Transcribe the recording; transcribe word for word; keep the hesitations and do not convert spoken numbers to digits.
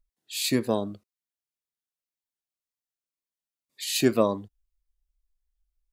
Siobhan, Siobhan.